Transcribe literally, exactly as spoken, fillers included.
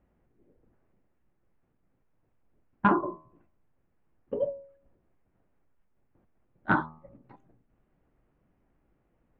Tá bom. Tá.